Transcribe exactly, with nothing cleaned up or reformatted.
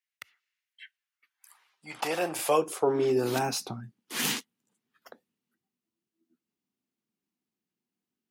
You didn't vote for me the last time.